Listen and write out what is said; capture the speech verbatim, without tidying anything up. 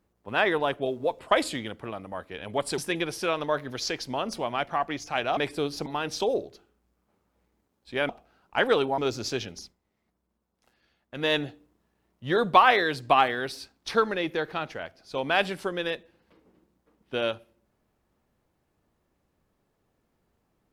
Well, now you're like, well, what price are you going to put it on the market? And what's this thing going to sit on the market for six months while my property's tied up? Make those, some of mine sold. So you gotta, I really want those decisions. And then your buyer's buyers terminate their contract. So imagine for a minute the